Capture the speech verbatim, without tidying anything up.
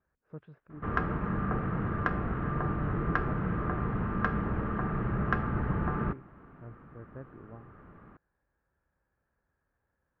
such as food. And let that be one.